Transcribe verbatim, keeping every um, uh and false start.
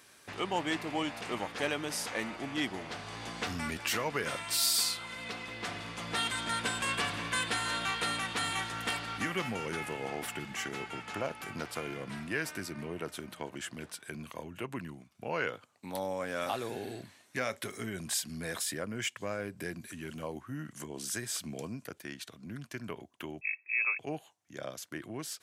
Immer weiter wollt über Kellemes eng Umgebung. Mit Jean-Bert. Jede Morgen war auf den Schö und Blatt in der Zeit am Jes diese Morgen dazu traurig mit in Raul de Bugnou. Moin. Moin. Hallo. Ja, de uns merci ja nicht, weil denn genau hü war sechs Monate, das ist der neunten Oktober. Auch, ja, es bei uns.